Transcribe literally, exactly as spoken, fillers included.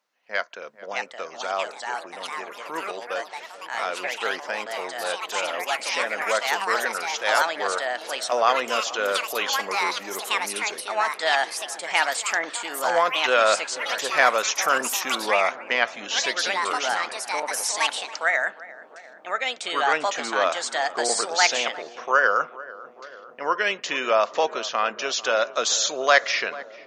have to blank to those out if out we don't get approval, but I was very thankful that uh, Shannon Wexelberg and her staff were allowing us to play some of her beautiful music. I want uh, to have us turn to uh, I want uh, to have us turn to uh, Matthew six and verse nine. Go over the sample prayer, and we're going to we're going uh, focus to, uh, on just a, go a over selection. the sample prayer, and we're going to uh, focus on just a, a selection